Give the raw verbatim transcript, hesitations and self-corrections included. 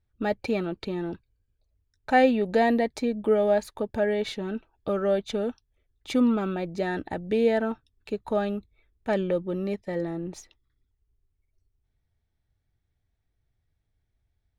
matino tino. Ka Uganda Tea Growers Cooperation oroco cuma majan abiro ki kony pa lobo Netherlands.